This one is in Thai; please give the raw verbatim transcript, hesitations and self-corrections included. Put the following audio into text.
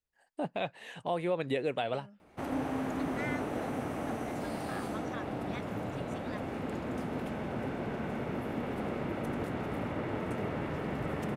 อ้อคิดว่ามันเยอะเกินไปปะล่ะ เออมันน่าเบื่อกับประชดข่าวบางข่าวอย่างเงี้ยจริงๆแล้ว